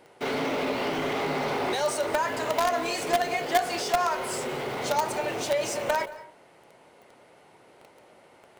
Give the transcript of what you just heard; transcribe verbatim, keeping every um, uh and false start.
Nelson back to the bottom. He's going to get Jesse Schatz. Schatz going to chase him back.